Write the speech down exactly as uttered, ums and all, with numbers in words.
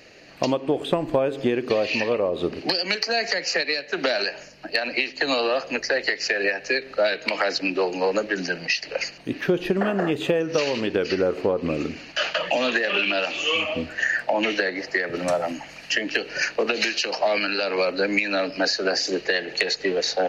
Amma doxsan faiz geri qayıtmağa razıdır. Bu mütləq əksəriyyəti bəli. Yəni ilkin olaraq mütləq əksəriyyəti qayıtmaq həcmində olduğunu bildirmişdilər. E, köçürmə neçə il davam edə bilər Fuad müəllim? Onu deyə bilmərəm. Onu dəqiq deyə bilmərəm. Çünki orada bir çox amillər var da, mina məsələsidir, təhlükəsizlik və s.